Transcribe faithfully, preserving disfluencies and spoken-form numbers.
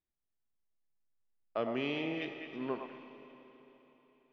A mí no,